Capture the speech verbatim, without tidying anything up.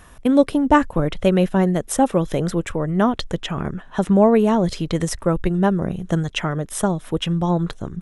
In looking backward, they may find that several things which were not the charm have more reality to this groping memory than the charm itself which embalmed them.